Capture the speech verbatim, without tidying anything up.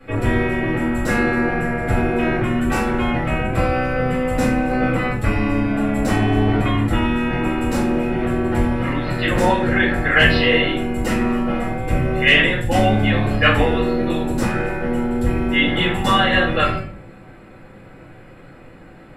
Мокрых грачей переполнился воздух, и немая тоска